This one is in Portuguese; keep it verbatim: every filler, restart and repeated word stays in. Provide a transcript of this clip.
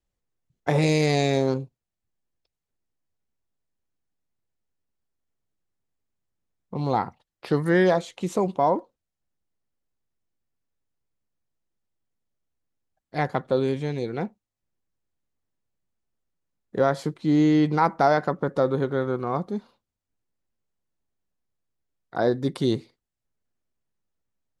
É, vamos lá. Deixa eu ver, acho que São Paulo é a capital do Rio de Janeiro, né? Eu acho que Natal é a capital do Rio Grande do Norte. Aí de quê?